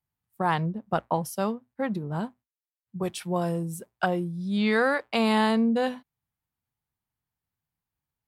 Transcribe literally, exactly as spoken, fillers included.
friend, but also her doula, which was a year and